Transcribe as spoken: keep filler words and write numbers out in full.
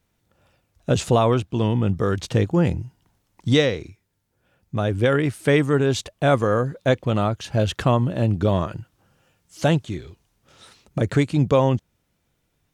as flowers bloom and birds take wing. Yea, my very favoritest ever equinox has come and gone. Thank you. My creaking bones